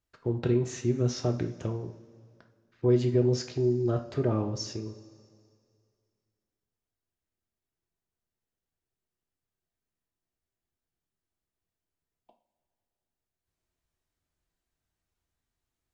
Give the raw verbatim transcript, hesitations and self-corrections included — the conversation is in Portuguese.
compreensiva, sabe? Então foi, digamos que natural, assim.